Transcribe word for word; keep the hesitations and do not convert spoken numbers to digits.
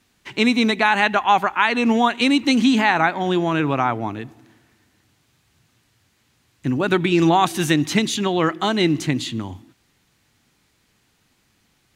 Anything that God had to offer, I didn't want anything he had. I only wanted what I wanted. And whether being lost is intentional or unintentional,